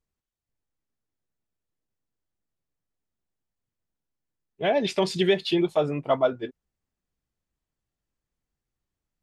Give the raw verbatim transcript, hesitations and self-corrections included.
É, eles estão se divertindo fazendo o trabalho deles.